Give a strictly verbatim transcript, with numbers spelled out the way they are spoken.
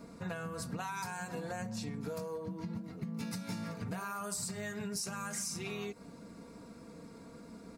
And I was blind and let you go. Now since I see